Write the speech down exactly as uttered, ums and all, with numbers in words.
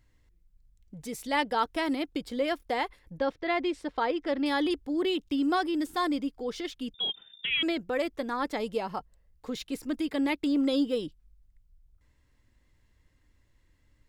जिसलै गाह्कै ने पिछले हफ्तै दफतरै दी सफाई करने आह्‌ली पूरी टीमा गी नसाने दी कोशश कीती तां में बड़े तनाऽ च आई गेआ हा। खुशकिस्मती कन्नै टीम नेईं गेई।